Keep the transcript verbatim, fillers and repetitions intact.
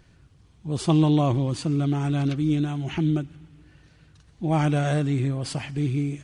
وصلى الله وسلم على نبينا محمد وعلى آله وصحبه